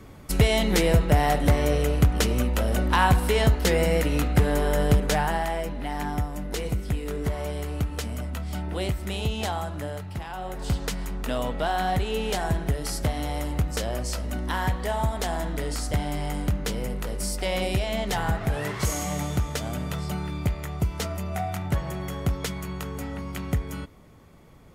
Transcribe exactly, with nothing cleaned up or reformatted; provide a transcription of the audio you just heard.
It's been real bad lately, but I feel pretty good right now with you laying with me on the couch. Nobody understands us, and I don't understand it. Let's stay in our